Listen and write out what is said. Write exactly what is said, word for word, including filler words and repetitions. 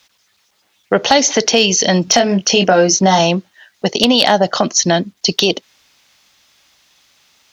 Replace the T's in Tim Tebow's name with any other consonant to get